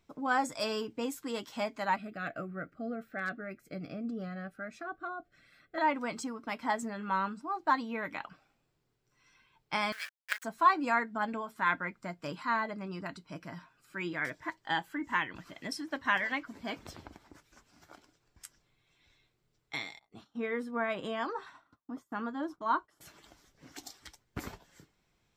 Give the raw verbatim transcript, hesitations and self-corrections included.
was a basically a kit that I had got over at Polar Fabrics in Indiana for a shop hop that I'd went to with my cousin and mom, well, about a year ago. And it's a five yard bundle of fabric that they had, and then you got to pick a free yard, a uh, free pattern with it. And this was the pattern I picked. And here's where I am with some of those blocks.